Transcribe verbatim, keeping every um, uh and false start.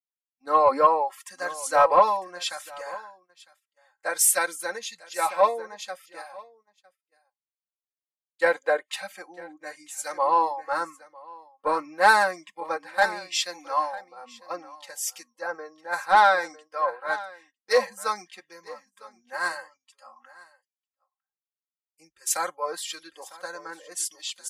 نایافته در زبانش افکند، در سرزنش جهانش افکند. گر در کف او نهی زمامم، با ننگ بود همیشه نامم. آن کس که دم نهنگ دارد، به زان که بماند و ننگ دارد. این پسر باعث شده دختر من اسمش به